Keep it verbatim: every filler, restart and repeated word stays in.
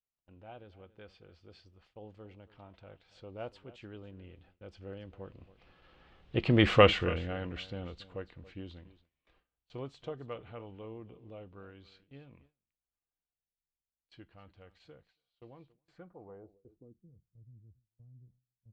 And that is what this is. This is the full version of contact. So that's what you really need. That's very important. It can be frustrating. I understand it's quite confusing. So let's talk about how to load libraries in to Contact six. So one simple way is just like this. I can just find it